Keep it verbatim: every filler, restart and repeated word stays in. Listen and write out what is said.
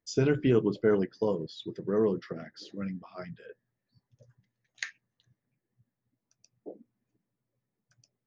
Center field was fairly close, with the railroad tracks running behind it.